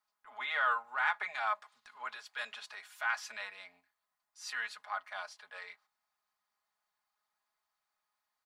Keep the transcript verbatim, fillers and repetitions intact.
we are wrapping up what has been just a fascinating series of podcasts today.